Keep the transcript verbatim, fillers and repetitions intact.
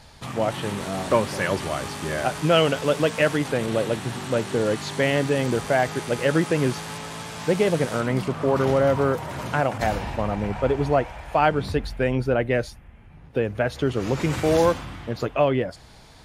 watching. Uh, oh, sales wise, yeah. Uh, no, no, like, like everything, like like like they're expanding their factory, like everything is. They gave like an earnings report or whatever. I don't have it in front of me, but it was like five or six things that I guess the investors are looking for. And it's like, oh yes,